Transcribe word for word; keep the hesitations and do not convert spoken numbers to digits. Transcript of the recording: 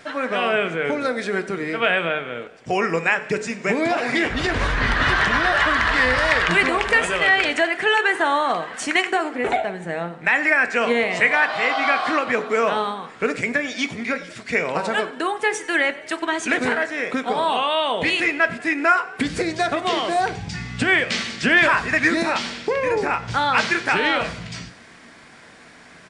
한번 해봐. 볼 남겨진 외톨이. 해봐 해봐 해봐. 볼로 남겨진 외톨이. 뭐야 이게 이게 이게 뭐야 이게. 우리 노홍철 씨는 예전에 클럽에서 진행도 하고 그랬었다면서요. 난리가 났죠. 예. 제가 데뷔가 클럽이었고요. 어. 저는 굉장히 이 공기가 익숙해요. 아, 그럼 노홍철 씨도 랩 조금 하시면. 랩 잘하지. 그러니까. 어. 비트 있나 비트 있나? 비트 있나 비트 있나? 제이 제이. 타 이제 리듬 타. 리듬 타. 안 리듬 타.